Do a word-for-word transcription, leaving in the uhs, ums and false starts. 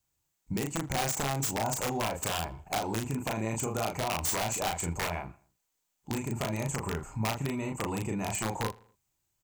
Make your pastimes last a lifetime at Lincoln Financial dot com slash action plan. Lincoln Financial Group, marketing name for Lincoln National Corporation.